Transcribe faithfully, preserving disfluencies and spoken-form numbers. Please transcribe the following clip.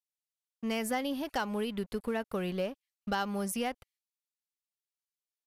নেজানিহে কামুৰি দুটুকুৰা কৰিলে বা মজিয়াত